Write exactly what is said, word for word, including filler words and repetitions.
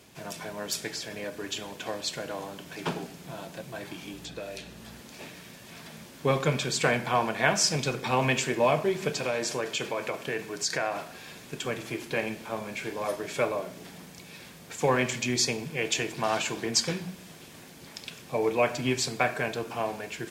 And I pay my respects to any Aboriginal and Torres Strait Islander people uh, that may be here today. Welcome to Australian Parliament House and to the Parliamentary Library for today's lecture by Doctor Edward Scarr, the twenty fifteen Parliamentary Library Fellow. Before introducing Air Chief Marshal Binskin, I would like to give some background to the Parliamentary